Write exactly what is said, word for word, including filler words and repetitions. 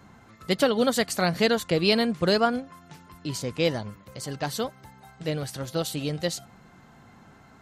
De hecho, algunos extranjeros que vienen, prueban y se quedan. Es el caso de nuestros dos siguientes